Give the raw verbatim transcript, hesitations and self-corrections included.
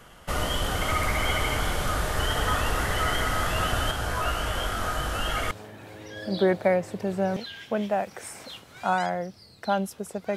Brood parasitism. Windex are conspecific